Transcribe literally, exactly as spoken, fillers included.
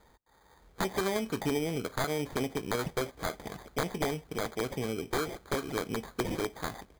Thanks everyone for tuning in to the Father and Syndicate Motorsports Podcast. Once again, we'd like to let you know that Bert started up Mitsubishi Racing.